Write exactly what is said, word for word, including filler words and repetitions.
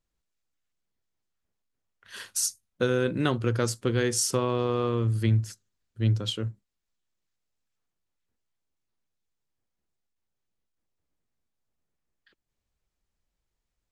S- ah, não, por acaso paguei só vinte vinte acho eu.